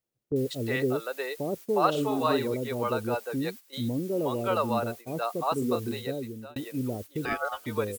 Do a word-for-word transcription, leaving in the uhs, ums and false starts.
ಇಷ್ಟೇ ಅಲ್ಲದೆ ಪಾರ್ಶ್ವವಾಯುವಿಗೆ ಒಳಗಾದ ವ್ಯಕ್ತಿ ಮಂಗಳವಾರದಿಂದ ಆಸ್ಪತ್ರೆಯಲ್ಲಿದ್ದ ಎಂದು ವಿವರಿಸಿದ್ದಾರೆ.